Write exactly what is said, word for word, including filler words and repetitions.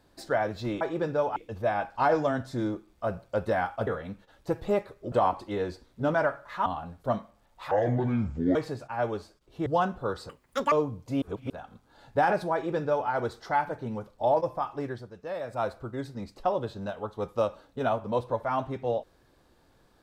strategy, even though that I learned to ad adapt adhering to pick adopt is no matter how on from how many voices I was hearing one person go deep with them. That is why even though I was trafficking with all the thought leaders of the day as I was producing these television networks with the, you know, the most profound people